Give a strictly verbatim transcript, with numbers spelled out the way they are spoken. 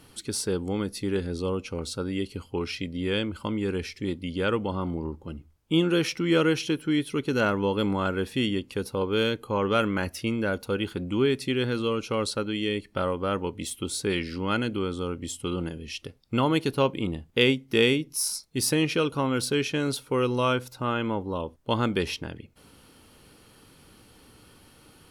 که سوم تیر هزار و چهارصد و یک خورشیدیه میخوام یه رشتوی دیگر رو با هم مرور کنیم. این رشتو یا رشته توییت رو که در واقع معرفی یک کتابه، کاربر متین در تاریخ دو تیر هزار و چهارصد و یک برابر با بیست و سه ژوئن دو هزار و بیست و دو نوشته. نام کتاب اینه: eight dates essential conversations for a lifetime of love. با هم بشنویم.